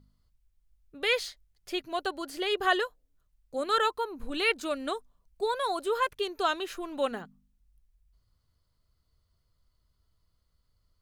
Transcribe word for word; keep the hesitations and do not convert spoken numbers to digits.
বেশ, ঠিকমতো বুঝলেই ভালো। কোনওরকম ভুলের জন্য কোনও অজুহাত কিন্তু আমি শুনবো না।